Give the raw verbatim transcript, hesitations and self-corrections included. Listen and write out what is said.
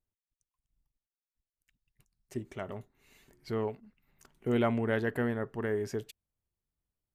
Sí, claro. Eso, lo de la muralla, caminar por ahí debe ser